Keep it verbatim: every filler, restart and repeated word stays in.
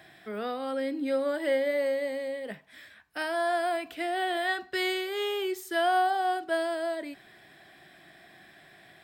all in your head. I can't be somebody